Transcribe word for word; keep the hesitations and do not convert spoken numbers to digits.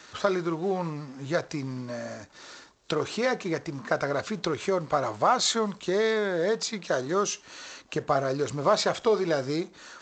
Θα λειτουργούν για την ε, τροχέα και για την καταγραφή τροχαίων παραβάσεων και έτσι και αλλιώς και παραλλιώς. Με βάση αυτό δηλαδή